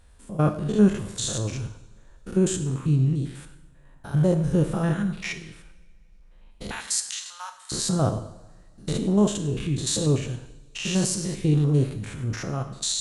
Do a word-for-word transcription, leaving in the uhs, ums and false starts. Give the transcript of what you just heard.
for a turtle soldier, first the green leaf, and then her fire handkerchief. It acts like the smell, but it will also refuse a soldier, just as if he'd awakened from a trance.